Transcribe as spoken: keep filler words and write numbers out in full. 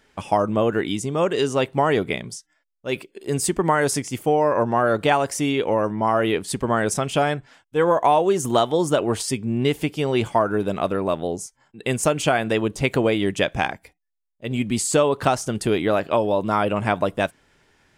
a hard mode or easy mode is like Mario games. Like in Super Mario sixty-four or Mario Galaxy or Mario Super Mario Sunshine, there were always levels that were significantly harder than other levels. In Sunshine, they would take away your jetpack, and you'd be so accustomed to it. You're like, oh, well, now I don't have like that.